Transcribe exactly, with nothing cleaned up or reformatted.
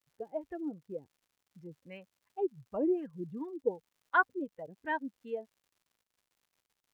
کا اہتمام کیا جس نے ایک بڑے ہجوم کو اپنی طرف راغب کیا۔